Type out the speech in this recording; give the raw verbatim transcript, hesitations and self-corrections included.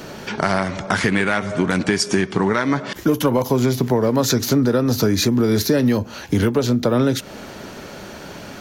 A, a generar durante este programa. Los trabajos de este programa se extenderán hasta diciembre de este año y representarán la